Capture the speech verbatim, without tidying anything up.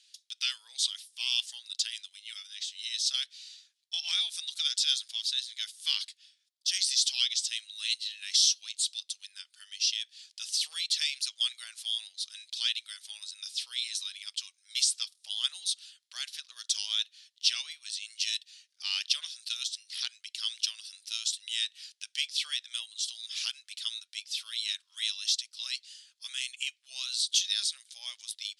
but they were also far from the team that we knew over the next few years. So I often look at that two thousand five season and go, fuck, geez, this Tigers team landed in a sweet spot to win that premiership. The three teams that won grand finals and played in grand finals in the three years leading up to it missed the finals. Brad Fittler retired, Joey was injured, uh, Jonathan Thurston hadn't become Jonathan Thurston yet. The big three at the Melbourne Storm hadn't become the big three yet, realistically. I mean, it was, two thousand five was the